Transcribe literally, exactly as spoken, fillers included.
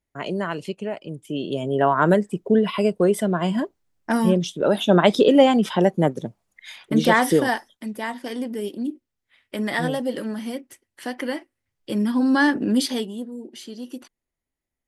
مع ان على فكرة انت يعني لو عملتي كل حاجة كويسة معاها، هي اه. مش تبقى وحشة معاكي الا يعني في حالات نادرة. دي انت شخصيات. عارفة انت عارفة ايه اللي بيضايقني؟ ان مم. اغلب الامهات فاكرة ان هما مش هيجيبوا شريكة